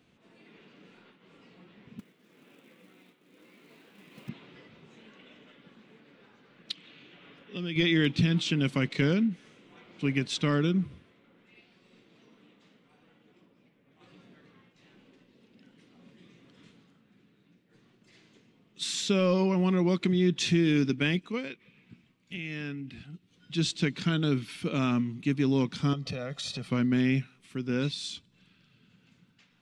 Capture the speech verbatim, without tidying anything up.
Let me get your attention if I could, as we get started. So I want to welcome you to the banquet, and just to kind of um, give you a little context, if I may, for this.